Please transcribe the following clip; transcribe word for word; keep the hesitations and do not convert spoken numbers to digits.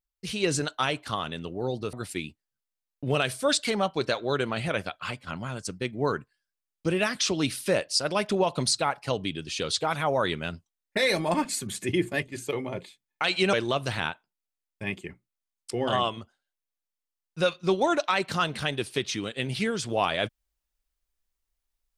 he is an icon in the world of photography. When I first came up with that word in my head, I thought, icon, wow, that's a big word. But it actually fits. I'd like to welcome Scott Kelby to the show. Scott, how are you, man? Hey, I'm awesome, Steve. Thank you so much. I, you know, I love the hat. Thank you. Boring. Um, the, the word icon kind of fits you, and here's why. I've